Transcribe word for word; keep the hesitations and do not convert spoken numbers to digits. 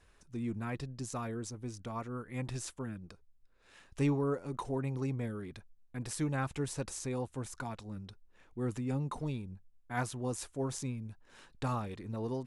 the united desires of his daughter and his friend. They were accordingly married, and soon after set sail for Scotland, where the young queen, as was foreseen, died in a little